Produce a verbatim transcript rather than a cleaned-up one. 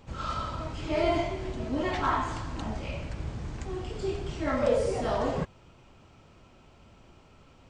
Okay, when it lasts one day, I can take care of myself.